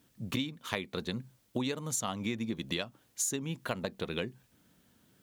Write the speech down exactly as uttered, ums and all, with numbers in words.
green hydrogen, ഉയർന്ന സാങ്കേതികവിദ്യ, semi കണ്ടക്ടറുകൾ,